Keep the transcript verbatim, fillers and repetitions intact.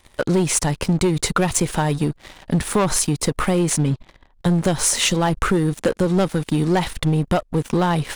at least I can do to gratify you and force you to praise me, and thus shall I prove that the love of you left me but with life.